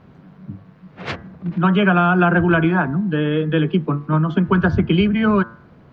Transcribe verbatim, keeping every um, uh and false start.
no llega la, la regularidad, ¿no? de, del equipo, no, no se encuentra ese equilibrio